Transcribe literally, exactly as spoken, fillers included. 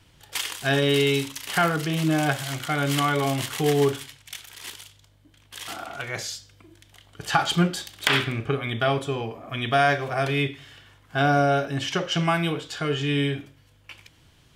a carabiner and kind of nylon cord, uh, I guess, attachment, so you can put it on your belt or on your bag or what have you. Uh, instruction manual which tells you